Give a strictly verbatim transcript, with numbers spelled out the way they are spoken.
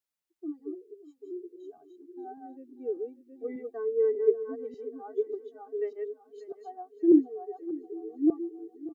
karar verebiliyoruz. O yüzden yani her şeyi karşılaştık ve işte hayatın